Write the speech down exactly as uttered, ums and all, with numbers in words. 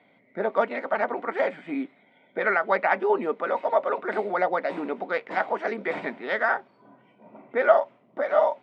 Pero que tiene que pasar por un proceso, sí. Pero la Guaita Junior, pero ¿cómo por un proceso como la Guaita Junior? Porque la cosa limpia que se entrega. Pero, pero...